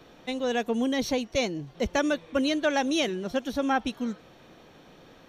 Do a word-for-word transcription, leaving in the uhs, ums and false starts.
Vengo de la comuna de Chaitén. Estamos poniendo la miel. Nosotros somos apicultores.